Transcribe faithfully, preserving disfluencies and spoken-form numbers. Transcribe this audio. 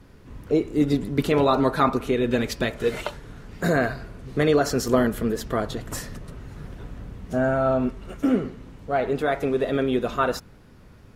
It, it became a lot more complicated than expected. Many lessons learned from this project. Um, right, interacting with the M M U, the hottest